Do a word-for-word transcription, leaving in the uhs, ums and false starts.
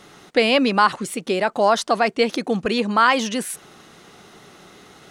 P M Marcos Siqueira Costa vai ter que cumprir mais de